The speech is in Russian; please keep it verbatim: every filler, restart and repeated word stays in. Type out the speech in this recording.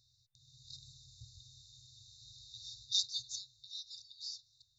Ждите, я вернусь.